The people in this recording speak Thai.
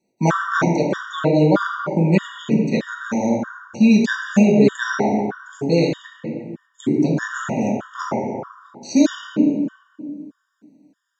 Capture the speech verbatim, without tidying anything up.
มันจะเป็นเลยว่าคุณไม่เป็นเจตนาที่ให้บริการได้อยู่ตั้งแต่ซึ่ง